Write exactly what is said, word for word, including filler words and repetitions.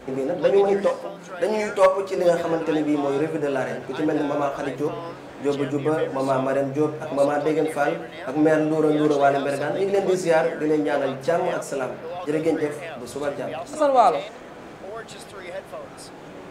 bii nag dañu may topp dañuy topp ci li nga xamante ne bii mooy revue de l'arène ku ci mel ni maman Khady Diop Diop Juba maman Marème Diop ak maman Degen Fall ak mère Ndoura Ndoura Wale Mbergane ñu ngi leen di ziar di leen ñaanal jàmm ak salaam jërë ngeen jëf bu suba jàmm.